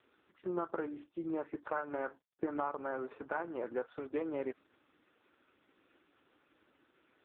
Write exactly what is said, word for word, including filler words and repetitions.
провести неофициальное пленарное заседание для обсуждения